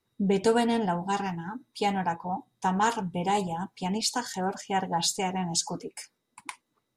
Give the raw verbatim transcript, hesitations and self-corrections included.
Beethovenen laugarrena, pianorako, Tamar Beraia pianista georgiar gaztearen eskutik.